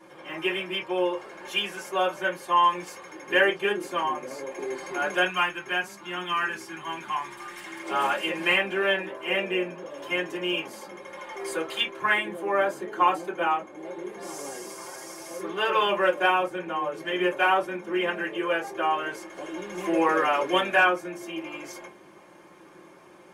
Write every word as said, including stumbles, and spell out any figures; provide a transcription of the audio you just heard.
and giving people Jesus Loves Them songs, very good songs, uh, done by the best young artists in Hong Kong, uh, in Mandarin and in Cantonese. So keep praying for us. It cost about a little over a thousand dollars, maybe a thousand three hundred U S dollars for uh, one thousand C Ds.